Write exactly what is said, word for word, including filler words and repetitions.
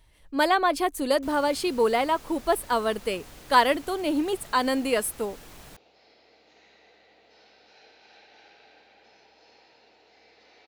मला माझ्या चुलत भावाशी बोलायला खूपच आवडते, कारण तो नेहमीच आनंदी असतो.